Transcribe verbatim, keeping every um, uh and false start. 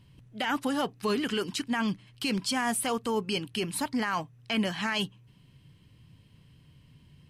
đã phối hợp với lực lượng chức năng kiểm tra xe ô tô biển kiểm soát Lào N hai